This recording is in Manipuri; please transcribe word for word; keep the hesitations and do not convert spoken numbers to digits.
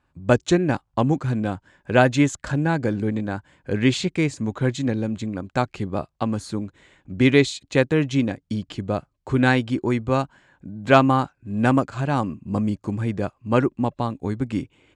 ꯕꯆꯆꯟꯅ ꯑꯃꯨꯛ ꯍꯟꯅ ꯔꯥꯖꯦꯁ ꯈꯟꯅꯥꯒ ꯂꯣꯏꯅꯅ ꯍ꯭ꯔꯤꯁꯤꯀꯦꯁ ꯃꯨꯈꯔꯖꯤꯅ ꯂꯝꯖꯤꯡ ꯂꯝꯇꯥꯛꯈꯤꯕ ꯑꯃꯁꯨꯡ ꯕꯤꯔꯦꯁ ꯆꯇꯔꯖꯤꯅ ꯏꯈꯤꯕ ꯈꯨꯟꯅꯥꯏꯒꯤ ꯑꯣꯏꯕ ꯗ꯭ꯔꯥꯃꯥ ꯅꯃꯛ ꯍꯔꯥꯝ ꯃꯃꯤ ꯀꯨꯝꯍꯩꯗ ꯃꯔꯨꯞ ꯃꯄꯥꯡ ꯑꯣꯏꯕꯒꯤ